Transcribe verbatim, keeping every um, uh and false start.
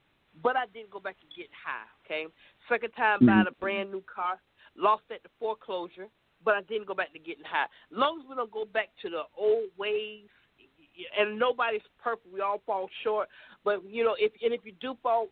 but I didn't go back and get high, okay? Second time mm-hmm. buying a brand new car, lost at the foreclosure, but I didn't go back to getting high. As long as we don't go back to the old ways, and nobody's perfect, we all fall short, but, you know, if and if you do fall,